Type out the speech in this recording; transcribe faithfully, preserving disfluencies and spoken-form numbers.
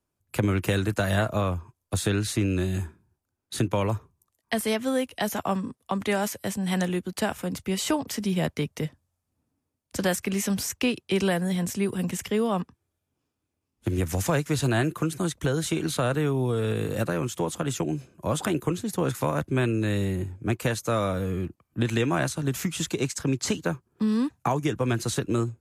kan man vel kalde det, der er at, at sælge sine øh, sin boller. Altså, jeg ved ikke, altså, om, om det også er sådan, han er løbet tør for inspiration til de her digte. Så der skal ligesom ske et eller andet i hans liv, han kan skrive om. Jamen ja, hvorfor ikke? Hvis han er en kunstnerisk pladesjæl, så er, det jo, øh, er der jo en stor tradition, også rent kunsthistorisk, for at man, øh, man kaster øh, lidt lemmer af sig, lidt fysiske ekstremiteter, mm. afhjælper man sig selv med.